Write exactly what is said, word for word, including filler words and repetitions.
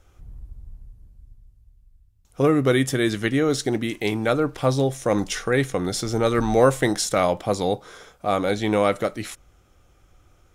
Hello everybody, today's video is going to be another puzzle from Trayfum. This is another morphing style puzzle. Um, as you know, I've got the